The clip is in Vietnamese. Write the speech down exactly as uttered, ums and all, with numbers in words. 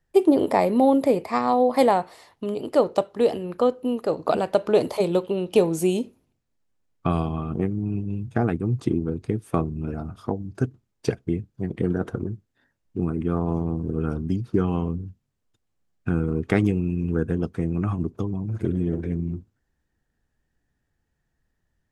thích những cái môn thể thao hay là những kiểu tập luyện cơ, kiểu gọi là tập luyện thể lực kiểu gì? Ờ, em khá là giống chị về cái phần là không thích chạy á. em, em đã thử nhưng mà do gọi là lý do ờ, cá nhân về thể lực em nó không được tốt lắm, kiểu như em